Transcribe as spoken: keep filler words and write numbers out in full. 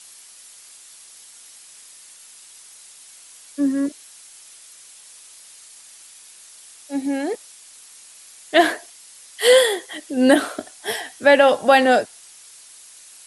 Ujú. Ujú. No, pero bueno